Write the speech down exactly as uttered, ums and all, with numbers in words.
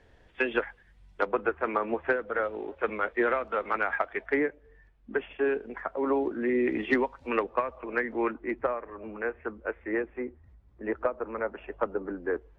تنجح لابد ثم مثابره وثم اراده معناها حقيقيه باش نحاولوا اللي يجي وقت من الاوقات ونلقوا الاطار المناسب السياسي اللي قادر منها باش يقدم بالبلاد.